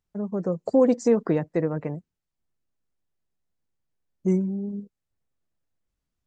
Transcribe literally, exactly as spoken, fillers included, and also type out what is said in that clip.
なるほど。効率よくやってるわけね。ええ。